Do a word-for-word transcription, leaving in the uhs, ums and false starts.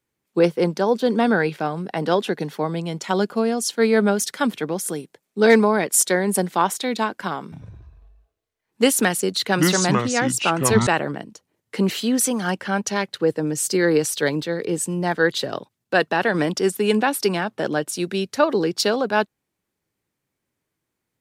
with indulgent memory foam and ultra-conforming IntelliCoils for your most comfortable sleep. Learn more at stearns and foster dot com. This message comes this from N P R sponsor comes. Betterment. Confusing eye contact with a mysterious stranger is never chill, but Betterment is the investing app that lets you be totally chill about